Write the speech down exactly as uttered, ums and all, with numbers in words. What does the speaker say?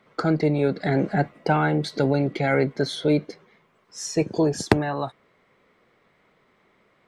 continued, and at times the wind carried the sweet, sickly smell of